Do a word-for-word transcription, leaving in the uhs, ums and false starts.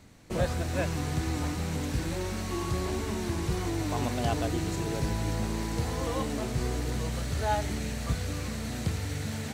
Press na press. Pamakaya ka dito sa lugar.